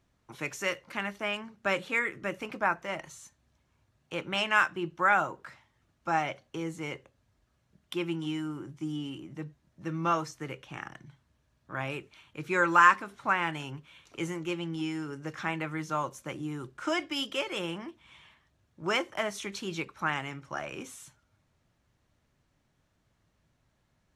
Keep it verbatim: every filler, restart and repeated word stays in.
fix it kind of thing. But here, but think about this. It may not be broke, but is it giving you the, the, the most that it can, right? If your lack of planning isn't giving you the kind of results that you could be getting with a strategic plan in place,